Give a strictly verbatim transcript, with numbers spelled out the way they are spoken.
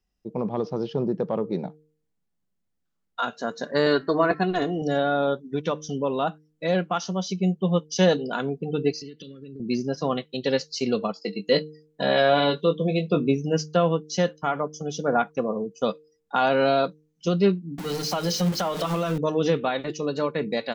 কোনো ভালো সাজেশন দিতে পারো কিনা? আচ্ছা আচ্ছা, এ, তোমার এখানে আহ, দুইটা অপশন বললা। এর পাশাপাশি কিন্তু হচ্ছে আমি কিন্তু দেখছি যে তোমার কিন্তু বিজনেসে অনেক ইন্টারেস্ট ছিল ভার্সিটিতে। তো তুমি কিন্তু বিজনেসটাও হচ্ছে থার্ড অপশন হিসেবে রাখতে পারো, বুঝছো? আর আহ, যদি সাজেশন চাও তাহলে আমি বলবো যে বাইরে চলে যাওয়াটাই বেটার।